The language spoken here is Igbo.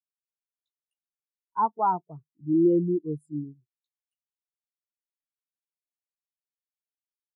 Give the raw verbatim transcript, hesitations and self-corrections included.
Akwa akwa dị n'elu osimiri.